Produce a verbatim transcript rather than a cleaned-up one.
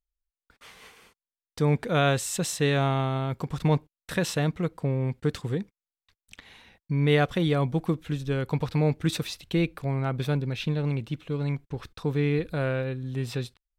Donc euh, ça, c'est un comportement très simple qu'on peut trouver. Mais après, il y a beaucoup plus de comportements plus sophistiqués qu'on a besoin de machine learning et deep learning pour trouver euh, les,